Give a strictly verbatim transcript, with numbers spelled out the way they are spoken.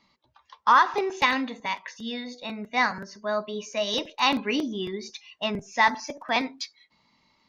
Often sound effects used in films will be saved and reused in subsequent